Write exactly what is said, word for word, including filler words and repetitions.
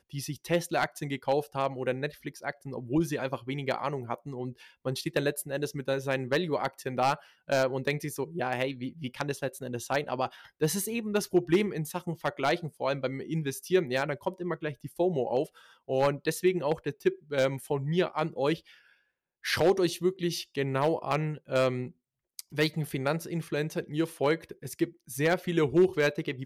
die sich Tesla-Aktien gekauft haben oder Netflix-Aktien, obwohl sie einfach weniger Ahnung hatten, und man steht dann letzten Endes mit seinen Value-Aktien da äh, und denkt sich so, ja, hey, wie, wie kann das letzten Endes sein? Aber das ist eben das Problem in Sachen Vergleichen, vor allem beim Investieren, ja, dann kommt immer gleich die FOMO auf, und deswegen auch der Tipp ähm, von mir an euch: Schaut euch wirklich genau an, ähm, welchen Finanzinfluencern ihr folgt. Es gibt sehr viele hochwertige, wie